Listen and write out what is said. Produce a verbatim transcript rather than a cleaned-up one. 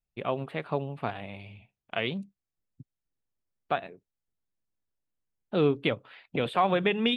thì ông sẽ không phải ấy. Tại ừ kiểu kiểu so với bên Mỹ